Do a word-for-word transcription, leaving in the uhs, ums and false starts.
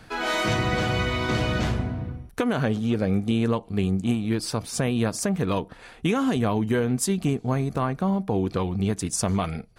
今日係二零二六年二月十四日星期六，而家係由楊之傑為大家報道呢一節新聞。